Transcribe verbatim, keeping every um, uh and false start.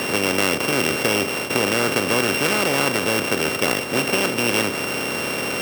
in the nineteen to say to American voters, you're not allowed to vote for this guy. We can't beat him.